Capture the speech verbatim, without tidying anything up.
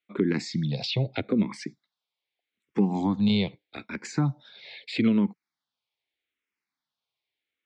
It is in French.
que l'assimilation a commencé. Pour en revenir à A X A, si l'on en